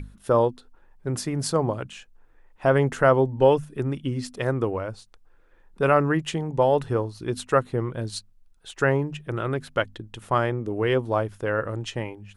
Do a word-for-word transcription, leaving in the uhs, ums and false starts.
felt, and seen so much, having traveled both in the East and the West, that on reaching Bald Hills it struck him as strange and unexpected to find the way of life there unchanged.